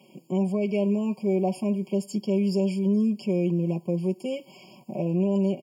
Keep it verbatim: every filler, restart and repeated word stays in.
On voit également que la fin du plastique à usage unique, euh, il ne l'a pas voté. Euh, nous, on est